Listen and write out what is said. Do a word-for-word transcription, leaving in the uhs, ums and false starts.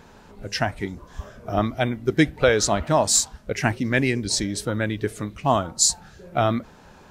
are tracking. Um, and the big players like us are tracking many indices for many different clients. Um,